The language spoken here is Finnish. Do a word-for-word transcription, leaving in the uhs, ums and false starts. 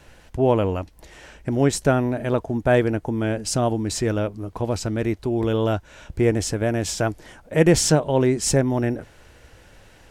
puolella. Ja muistan elokuun päivinä, kun me saavumme siellä kovassa merituulella pienessä veneessä. Edessä oli semmoinen